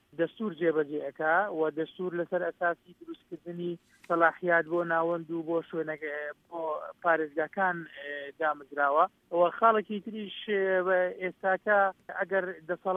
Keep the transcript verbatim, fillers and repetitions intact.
دەستور جێبەجێ ئەکا و دەستور لەسەر ئەساسی دروستکردنی سەلاحیات بۆ ناوەند و بۆ شوێنە بۆ پارێزگاکان دامەزراوە و خاڵێکی تریش ئێستاکە ئەگەر دەسەڵات